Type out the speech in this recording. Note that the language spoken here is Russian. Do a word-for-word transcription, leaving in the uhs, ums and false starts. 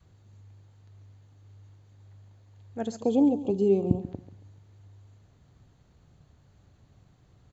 расскажи мне про деревню